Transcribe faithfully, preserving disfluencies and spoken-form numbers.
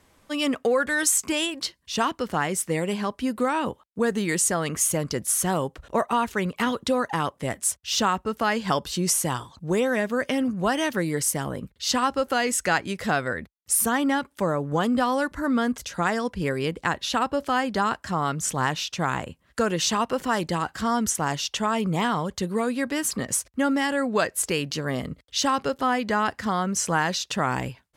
Million orders stage? Shopify's there to help you grow. Whether you're selling scented soap or offering outdoor outfits, Shopify helps you sell. Wherever and whatever you're selling, Shopify's got you covered. Sign up for a one dollar per month trial period at shopify.com slash try. Go to shopify.com slash try now to grow your business, no matter what stage you're in. Shopify.com slash try.